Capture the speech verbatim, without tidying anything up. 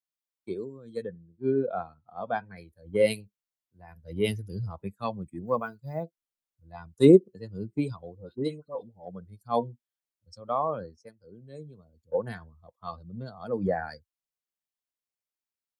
Kiểu, ơ, gia đình cứ, ờ, ở ban này thời gian, làm thời gian xem thử hợp hay không rồi chuyển qua ban khác, làm tiếp rồi xem thử khí hậu thời tiết nó có ủng hộ mình hay không. Rồi sau đó rồi xem thử nếu như mà chỗ nào mà hợp hợp thì mình mới ở lâu dài.